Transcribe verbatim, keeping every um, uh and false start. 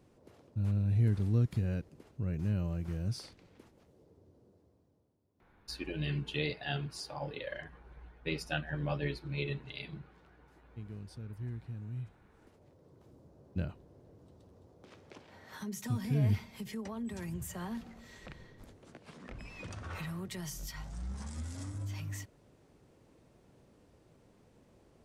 uh, here to look at right now, I guess. Pseudonym J M Solier, based on her mother's maiden name. Can't go inside of here, can we? No. I'm still okay. Here, if you're wondering, sir. It all just takes...